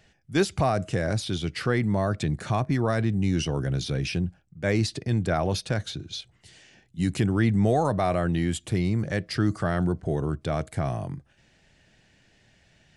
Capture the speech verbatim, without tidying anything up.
This podcast is a trademarked and copyrighted news organization based in Dallas, Texas. You can read more about our news team at true crime reporter dot com.